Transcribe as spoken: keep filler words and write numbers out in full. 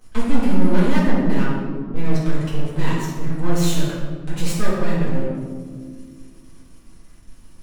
I think I know what happened now. Mary's breath came fast, and her voice shook, but she spoke rapidly.